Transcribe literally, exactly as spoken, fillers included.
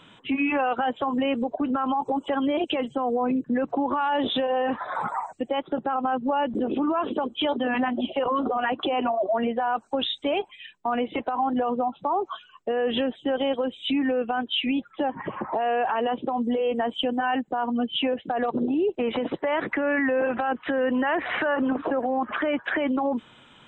pu euh, rassembler beaucoup de mamans concernées, qu'elles auront eu le courage, euh, peut-être par ma voix, de vouloir sortir de l'indifférence dans laquelle on, on les a projetées en les séparant de leurs enfants. Euh, je serai reçue le vingt-huit euh, à l'Assemblée nationale par Monsieur Falorni et j'espère que le vingt-neuf, nous serons très très nombreux